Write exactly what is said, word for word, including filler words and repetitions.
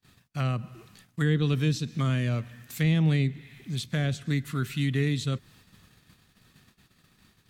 Uh, we were able to visit my uh, family this past week for a few days up